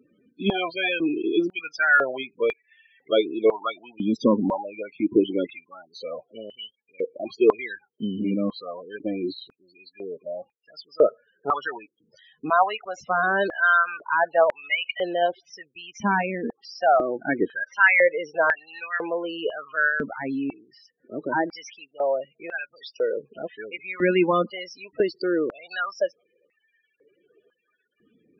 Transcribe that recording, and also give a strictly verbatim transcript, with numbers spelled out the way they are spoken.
You know what I'm saying? It's been a tiring week, but like you know, like we were just talking about, like, you gotta keep pushing, gotta keep grinding. So mm-hmm. I'm still here, mm-hmm. you know. So everything is is, is good, man. That's what's up. How was your week? My week was fine. Um, I don't make enough to be tired, so I get that. Tired is not normally a verb I use. Okay. I just keep going. You gotta push through. I feel if you really want this, you push through. Ain't no such.